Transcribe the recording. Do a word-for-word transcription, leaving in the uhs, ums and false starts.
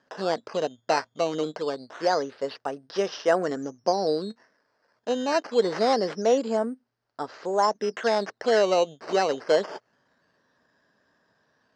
Can't put a backbone into a jellyfish by just showing him the bone. And that's what his aunt has made him, a flappy, transparallel jellyfish.